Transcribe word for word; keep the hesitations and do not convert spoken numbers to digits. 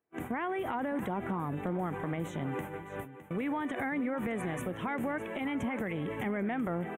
Crowley Auto dot com for more information. We want to earn your business with hard work and integrity. And remember,